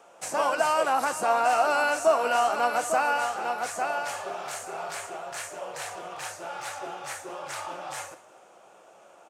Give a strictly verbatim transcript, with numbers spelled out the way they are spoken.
مولانا حسن مولانا حسن